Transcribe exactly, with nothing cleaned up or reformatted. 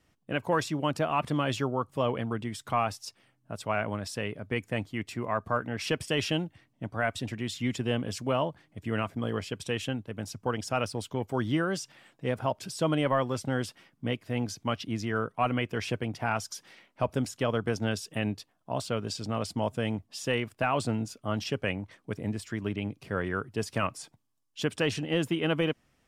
And of course, you want to optimize your workflow and reduce costs. That's why I want to say a big thank you to our partner, ShipStation, and perhaps introduce you to them as well. If you are not familiar with ShipStation, they've been supporting Side Hustle School for years. They have helped so many of our listeners make things much easier, automate their shipping tasks, help them scale their business, and also, this is not a small thing, save thousands on shipping with industry-leading carrier discounts. ShipStation is the innovative